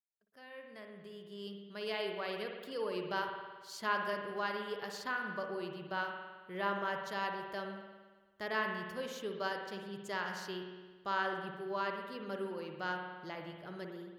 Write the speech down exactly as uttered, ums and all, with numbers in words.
ꯑꯀꯔ ꯅꯟꯗꯤꯒꯤ ꯃꯌꯥꯏꯋꯥꯏꯔꯞꯀꯤ ꯑꯣꯏꯕ ꯁꯥꯒꯠ ꯋꯥꯔꯤ ꯑꯁꯥꯡꯕ ꯑꯣꯏꯔꯤꯕ ꯔꯥꯃꯥꯆꯔꯤꯇꯝ ꯇꯔꯥꯅꯤꯊꯣꯢ ꯁꯨꯕ ꯆꯍꯤꯆꯥ ꯑꯁꯤ ꯄꯥꯜꯒꯤ ꯄꯨꯋꯥꯔꯤꯒꯤ ꯃꯔꯨꯑꯣꯏꯕ ꯂꯥꯏꯔꯤꯛ ꯑꯃꯅꯤ꯫